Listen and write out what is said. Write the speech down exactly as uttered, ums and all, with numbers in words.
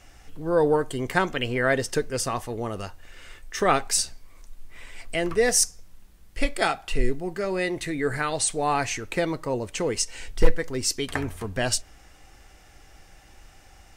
We're a working company here. I just took this off of one of the trucks. And this pickup tube will go into your house wash, your chemical of choice, typically speaking for best